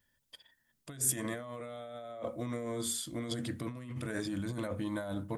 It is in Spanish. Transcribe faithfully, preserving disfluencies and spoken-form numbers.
Pues tiene ahora unos, unos equipos muy impredecibles en la final